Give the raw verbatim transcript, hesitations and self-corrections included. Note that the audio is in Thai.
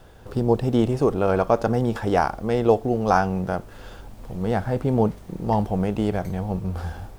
พี่มุดให้ดีที่สุดเลยแล้วก็จะไม่มีขยะไม่รกรุงรังแต่ผมไม่อยากให้พี่มุดมองผมไม่ดีแบบนี้ผม